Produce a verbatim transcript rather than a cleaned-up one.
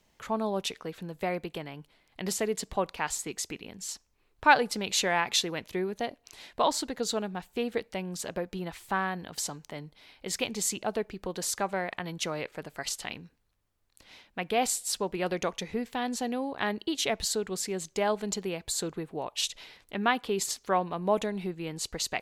chronologically from the very beginning and decided to podcast the experience. Partly to make sure I actually went through with it, but also because one of my favourite things about being a fan of something is getting to see other people discover and enjoy it for the first time. My guests will be other Doctor Who fans I know, and each episode will see us delve into the episode we've watched, in my case from a modern Whovian's perspective.